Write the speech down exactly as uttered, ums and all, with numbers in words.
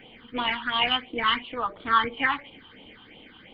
my highest natural context